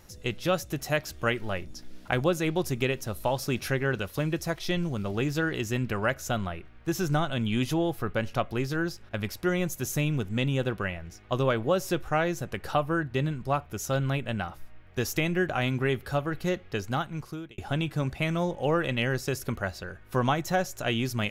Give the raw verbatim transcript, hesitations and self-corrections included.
It just detects bright light. I was able to get it to falsely trigger the flame detection when the laser is in direct sunlight. This is not unusual for benchtop lasers. I've experienced the same with many other brands, although I was surprised that the cover didn't block the sunlight enough. The standard iEngrave cover kit does not include a honeycomb panel or an air assist compressor. For my tests, I used my